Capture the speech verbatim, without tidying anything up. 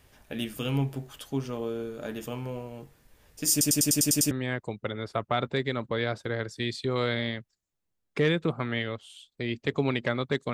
Elle est vraiment beaucoup trop, genre, euh, elle est vraiment... C'est, c'est, c'est, c'est, c'est, c'est- Mira, comprendo esa parte de que no podías hacer ejercicio. eh, ¿Qué de tus amigos? ¿Seguiste comunicándote con